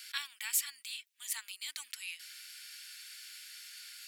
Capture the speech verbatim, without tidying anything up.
आं दासान्दि मोजाङैनो दंथ'यो।